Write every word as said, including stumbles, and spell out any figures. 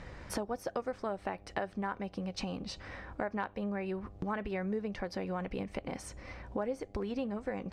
So what's the overflow effect of not making a change, or of not being where you want to be or moving towards where you want to be in fitness? What is it bleeding over into?